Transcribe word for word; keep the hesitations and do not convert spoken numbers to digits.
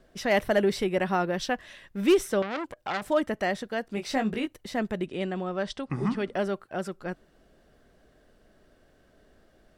saját felelősségére hallgassa. Viszont a folytatásokat még sem Brit, sem pedig én nem olvastuk, uh-huh. úgyhogy azok, azokat